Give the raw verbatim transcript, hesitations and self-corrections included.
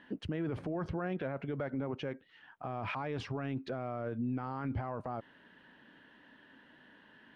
It's maybe the fourth ranked. I have to go back and double check. Uh, highest ranked uh, non-Power Five.